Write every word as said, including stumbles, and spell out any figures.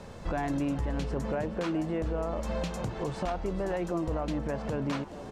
Kindly channel subscribe कर लीजिएगा और साथ ही बेल आइकन को लाजमी प्रेस कर दीजिए।